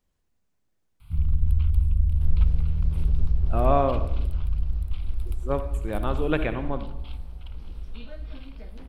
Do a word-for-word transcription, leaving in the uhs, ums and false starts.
اه بالظبط، يعني عاوز اقول لك يعني هم